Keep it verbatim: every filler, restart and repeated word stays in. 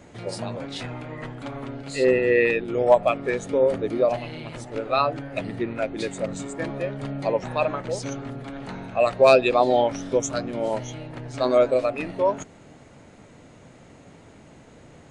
por la noche. Eh, luego, aparte de esto, debido a la malformación cerebral, también tiene una epilepsia resistente a los fármacos, a la cual llevamos dos años dándole tratamiento.